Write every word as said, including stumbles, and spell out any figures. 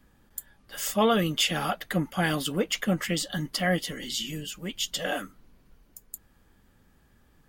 The following chart compiles which countries and territories use which term.